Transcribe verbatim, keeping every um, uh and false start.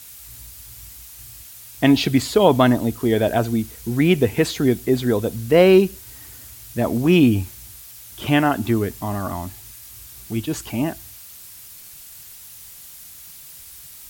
And it should be so abundantly clear that as we read the history of Israel, that they, that we cannot do it on our own. We just can't.